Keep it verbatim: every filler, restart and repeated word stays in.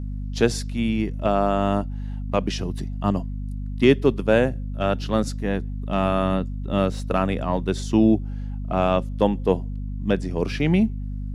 český uh, Babišovci. Áno. Tieto dve uh, členské uh, uh, strany á el dé sú uh, v tomto medzi horšími.